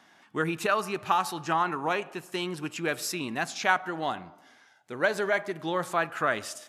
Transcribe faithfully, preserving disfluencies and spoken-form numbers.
where he tells the Apostle John to write the things which you have seen. That's chapter one. The resurrected, glorified Christ.